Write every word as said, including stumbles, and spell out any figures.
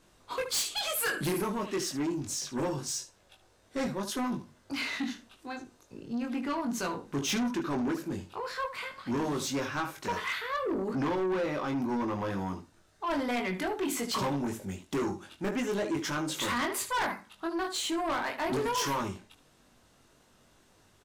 Oh, Jesus! You know what this means, Rose. Hey, what's wrong? Well, you'll be going, so... But you have to come with me. Oh, how can I? Rose, you have to. But how? No way I'm going on my own. Oh, Leonard, don't be such a... Come with me, do. Maybe they'll let you transfer. Transfer? I'm not sure. I, I don't know. We'll try.